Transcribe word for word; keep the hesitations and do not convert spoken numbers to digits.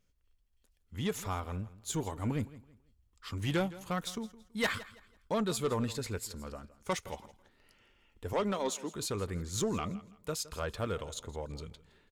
Wir fahren zu Rock am Ring. Schon wieder, fragst du? Ja, und es wird auch nicht das letzte Mal sein. Versprochen. Der folgende Ausflug ist allerdings so lang, dass drei Teile daraus geworden sind.